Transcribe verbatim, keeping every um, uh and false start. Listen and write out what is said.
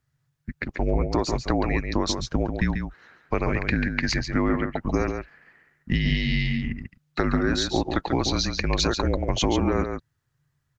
y que fue un momento bastante bonito, bastante emotivo para mí, que, que siempre voy a recordar. Y tal vez otra cosa, así que no sea como consola,